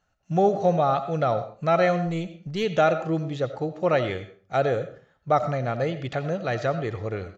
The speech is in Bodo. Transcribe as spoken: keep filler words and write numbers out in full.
मौघमआ उनाव नारायणनि दि डार्क रुम बिजाबखौ फरायो आरो बाख्नायनानै बिथांनो लाइजाम लिरहरो।